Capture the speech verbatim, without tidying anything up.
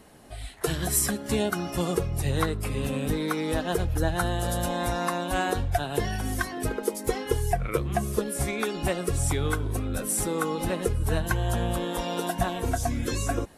Hace tiempo te quería hablar. Rompo el silencio, la soledad.